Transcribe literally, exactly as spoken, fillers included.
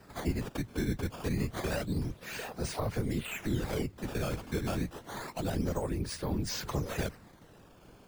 gelegt werden. Das war für mich wie allein der Rolling Stones Konzert